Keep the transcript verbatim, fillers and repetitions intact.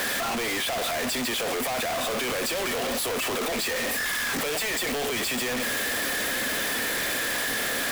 他为上海经济社会发展和对外交流做出的贡献。本届进博会期间，